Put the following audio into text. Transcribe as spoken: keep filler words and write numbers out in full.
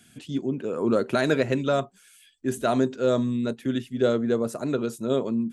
und äh, oder kleinere Händler ist damit ähm, natürlich wieder, wieder was anderes, ne? Und